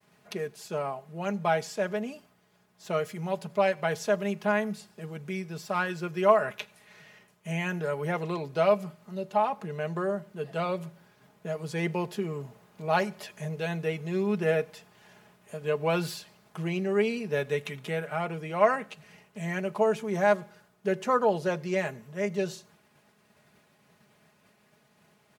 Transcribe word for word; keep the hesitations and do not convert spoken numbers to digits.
It's uh, one by seventy. So if you multiply it by seventy times, it would be the size of the ark. And uh, we have a little dove on the top. Remember the dove that was able to light, and then they knew that there was greenery that they could get out of the ark. And of course we have the turtles at the end. They just